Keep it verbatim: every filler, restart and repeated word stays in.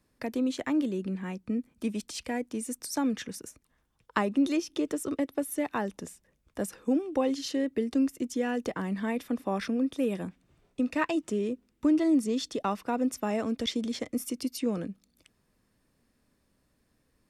akademische Angelegenheiten die Wichtigkeit dieses Zusammenschlusses. Eigentlich geht es um etwas sehr Altes, das Humboldtsche Bildungsideal der Einheit von Forschung und Lehre. Im K I T bündeln sich die Aufgaben zweier unterschiedlicher Institutionen.